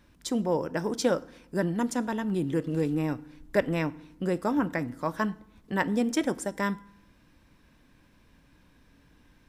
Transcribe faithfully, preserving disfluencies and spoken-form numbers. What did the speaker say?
Trung Bộ đã hỗ trợ gần năm trăm ba mươi lăm nghìn lượt người nghèo, cận nghèo, người có hoàn cảnh khó khăn, nạn nhân chất độc da cam,